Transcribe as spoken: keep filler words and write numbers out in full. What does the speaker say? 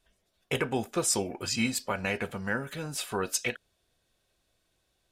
Edible thistle is used by Native Americans for its edible.